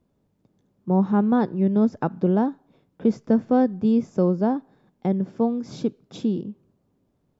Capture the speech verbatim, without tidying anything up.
Mohamed Eunos Abdullah Christopher De Souza and Fong Sip Chee